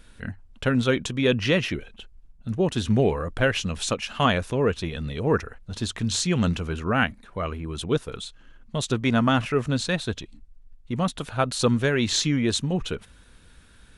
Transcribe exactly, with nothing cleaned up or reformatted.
turns out to be a Jesuit, and what is more, a person of such high authority in the order that his concealment of his rank while he was with us must have been a matter of necessity. He must have had some very serious motive.